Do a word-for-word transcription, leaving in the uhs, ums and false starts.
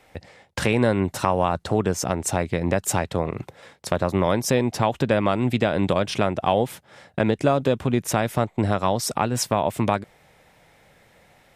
Tränen, Trauer, Todesanzeige in der Zeitung. zweitausendneunzehn tauchte der Mann wieder in Deutschland auf. Ermittler der Polizei fanden heraus, alles war offenbar